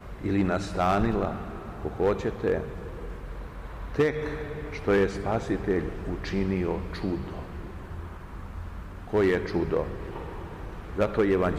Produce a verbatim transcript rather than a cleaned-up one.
ili nastanila, ako hoćete, tek što je Spasitelj učinio čudo. Koje čudo? Zato je